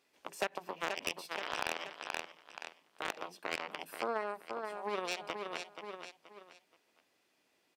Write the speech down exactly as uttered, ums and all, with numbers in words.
except for baggage that that was great on my fur. It was really, really, really, really.